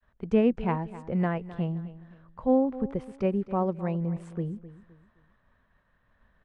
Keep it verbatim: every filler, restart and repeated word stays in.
The day passed and night came, cold with the steady fall of rain and sleet.